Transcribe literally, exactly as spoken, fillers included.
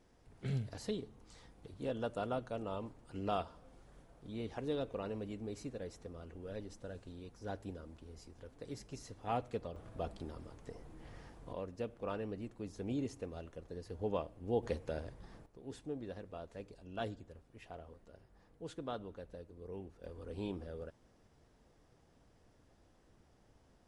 ऐसा ही है। देखिए अल्लाह ताला का नाम अल्लाह, ये हर जगह कुरान मजीद में इसी तरह इस्तेमाल हुआ है जिस तरह की ये एक ज़ाती नाम की हैसियत रखता है। इसकी सिफ़ात के तौर पर बाकी नाम आते हैं, और जब कुरान मजीद कोई ज़मीर इस्तेमाल करता है जैसे हुवा वो कहता है तो उसमें भी ज़ाहिर बात है कि अल्लाह ही की तरफ इशारा होता है। उसके बाद वो कहता है कि वो रऊफ़ है, वो रहीम है, वो